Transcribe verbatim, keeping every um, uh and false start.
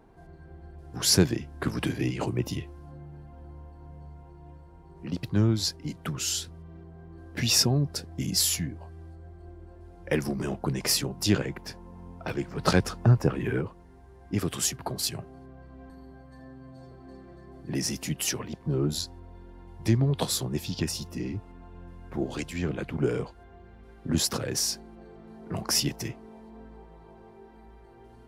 Vous savez que vous devez y remédier. L'hypnose est douce, puissante et sûre. Elle vous met en connexion directe avec votre être intérieur et votre subconscient. Les études sur l'hypnose démontrent son efficacité pour réduire la douleur, le stress, l'anxiété.